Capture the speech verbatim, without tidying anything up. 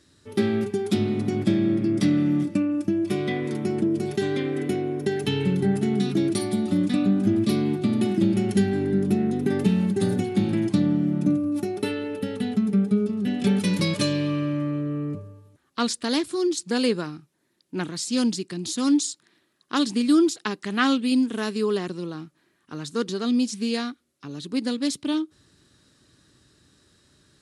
Els telèfons de l'Eva, narracions i cançons, els dilluns a Canal vint Ràdio Olèrdola, a les dotze del migdia, a les vuit del vespre